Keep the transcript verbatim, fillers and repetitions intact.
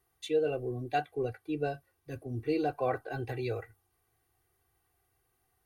de la voluntat col·lectiva de complir l'acord anterior.